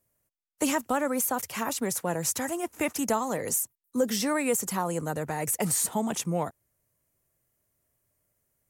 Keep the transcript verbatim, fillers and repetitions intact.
They have buttery soft cashmere sweaters starting at fifty dollars, luxurious Italian leather bags, and so much more.